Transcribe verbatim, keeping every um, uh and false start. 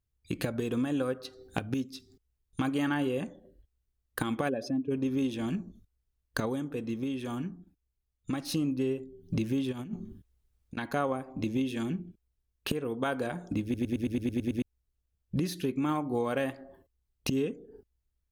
I kabedo me loc abic ma gin aye Kampala Central Division, Kawempe Division, Makindye Division, Nakawa Division, Kirubaga Division. District ma ogure tye